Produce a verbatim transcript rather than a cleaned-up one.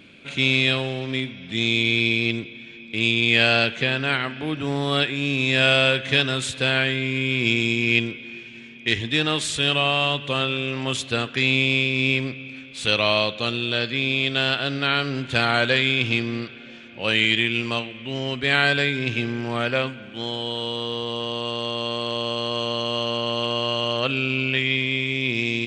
يوم الدين إياك نعبد وإياك نستعين اهدنا الصراط المستقيم صراط الذين أنعمت عليهم غير المغضوب عليهم ولا الضالين.